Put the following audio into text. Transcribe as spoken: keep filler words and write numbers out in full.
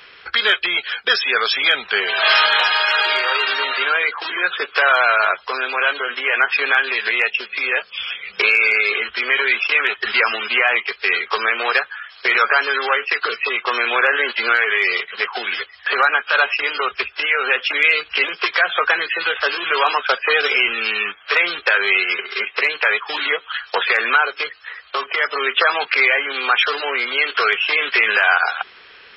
Pinetti decía lo siguiente. Sí, hoy el veintinueve de julio se está conmemorando el Día Nacional del V I H SIDA. Eh, el primero de diciembre es el Día Mundial que se conmemora, pero acá en Uruguay se, se conmemora el veintinueve de julio. Se van a estar haciendo testeos de H I V, que en este caso acá en el Centro de Salud lo vamos a hacer el treinta de julio, o sea el martes, porque aprovechamos que hay un mayor movimiento de gente en la